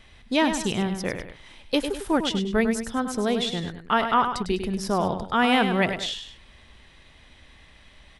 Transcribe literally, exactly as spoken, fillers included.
Yes, he answered. If fortune brings consolation, I ought to be consoled. I am rich.